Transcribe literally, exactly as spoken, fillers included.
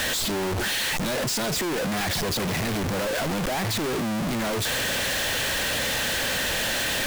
to, and it's not true that Max was like a heavy, but I, I went back to it, and you know,